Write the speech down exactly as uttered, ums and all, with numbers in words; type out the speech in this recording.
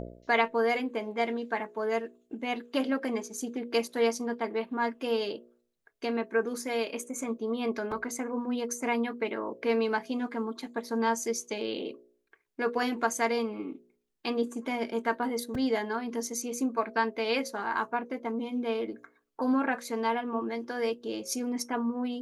para poder entenderme y para poder ver qué es lo que necesito y qué estoy haciendo tal vez mal que, que me produce este sentimiento, ¿no? Que es algo muy extraño, pero que me imagino que muchas personas este, lo pueden pasar en, en distintas etapas de su vida, ¿no? Entonces sí es importante eso, aparte también del cómo reaccionar al momento de que si uno está muy